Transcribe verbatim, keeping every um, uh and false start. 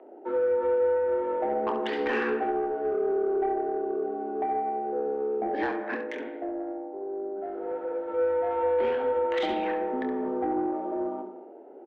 Byl přijat.